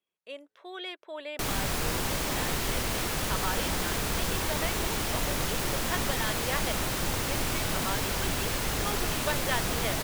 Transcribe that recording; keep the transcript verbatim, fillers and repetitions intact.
इन फूले-फूले बालों के डांस ने हमारे नाचने के समय को बहुत ही सुखद बना दिया है, जिससे हमारी खुशी दोगुनी बढ़ जाती है।